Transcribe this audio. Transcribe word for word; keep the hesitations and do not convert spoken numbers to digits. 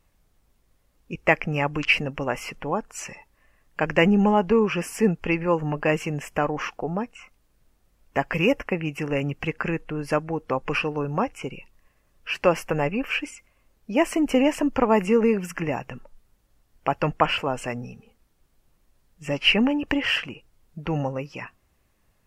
И так необычна была ситуация, когда немолодой уже сын привел в магазин старушку-мать, так редко видела я неприкрытую заботу о пожилой матери, что, остановившись, я с интересом проводила их взглядом. Потом пошла за ними. «Зачем они пришли?» — думала я.